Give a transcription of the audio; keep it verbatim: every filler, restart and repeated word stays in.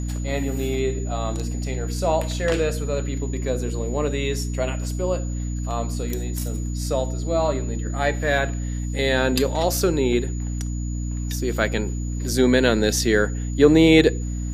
and you'll need um, this container of salt. Share this with other people because there's only one of these. Try not to spill it. Um, so you'll need some salt as well. You'll need your iPad, and you'll also need, let's see if I can zoom in on this here, you'll need